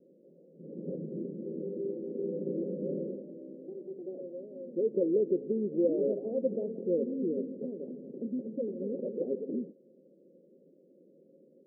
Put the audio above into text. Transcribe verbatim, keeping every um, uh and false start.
Take a look at these walls. I've got all the best goods here. And you say,